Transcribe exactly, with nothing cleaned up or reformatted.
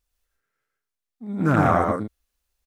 Nou,